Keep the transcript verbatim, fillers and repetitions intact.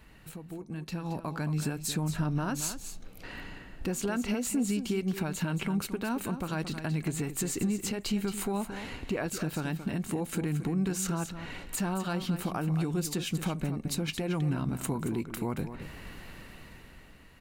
verbotene Terrororganisation Hamas. Das Land Hessen sieht jedenfalls Handlungsbedarf und bereitet eine Gesetzesinitiative vor, die als Referentenentwurf für den Bundesrat zahlreichen, vor allem juristischen Verbänden zur Stellungnahme vorgelegt wurde.